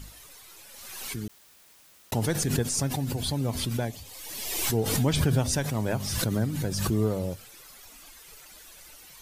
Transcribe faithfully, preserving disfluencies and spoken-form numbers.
Que... En fait, c'est peut-être cinquante pour cent de leur feedback. Bon, moi je préfère ça que l'inverse quand même, parce que euh,